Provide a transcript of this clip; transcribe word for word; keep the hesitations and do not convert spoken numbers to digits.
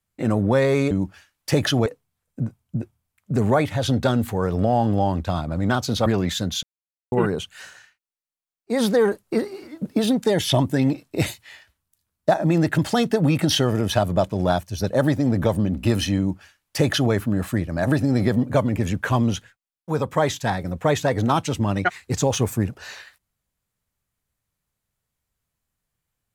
in a way who takes away the, the right hasn't done for a long, long time. I mean, not since really since Victorious. Is there, isn't there something, I mean, the complaint that we conservatives have about the left is that everything the government gives you takes away from your freedom. Everything the government gives you comes with a price tag, and the price tag is not just money, it's also freedom.